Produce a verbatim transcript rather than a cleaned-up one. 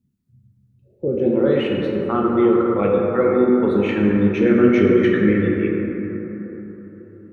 For generations, the family occupied a prominent position in the German Jewish community.